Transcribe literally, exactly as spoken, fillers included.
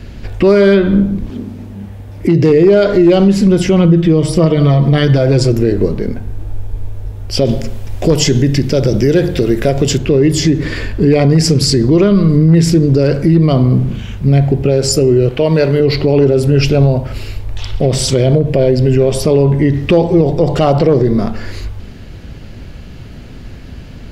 To je ideja i ja mislim da će ona biti ostvarena najdalje za dve godine. Sad, ko će biti tada direktor i kako će to ići, ja nisam siguran. Mislim da imam neku predstavu i o tome, jer mi u školi razmišljamo o svemu, pa između ostalog i to o kadrovima.